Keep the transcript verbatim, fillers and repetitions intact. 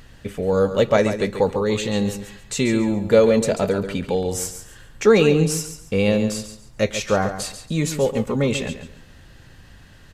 for, like by these big corporations, to go into other people's dreams and extract useful information.